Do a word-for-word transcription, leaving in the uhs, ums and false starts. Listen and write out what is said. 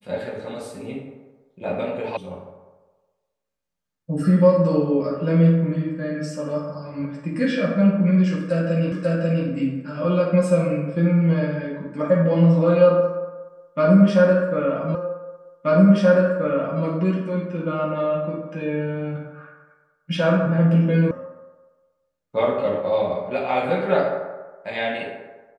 في آخر خمس سنين. لا، بنك الحظ. وفي برضه أفلام الكوميدي تاني الصراحة ما افتكرش أفلام كوميدي شفتها تاني شفتها تاني جديد. هقول لك مثلا فيلم آه، كنت بحبه وأنا صغير. بعدين مش عارف آه، أما بعدين مش عارف آه، أما كبرت قلت ده أنا كنت آه، مش عارف بحب الفيلم ده. كركر، اه لا على فكرة، يعني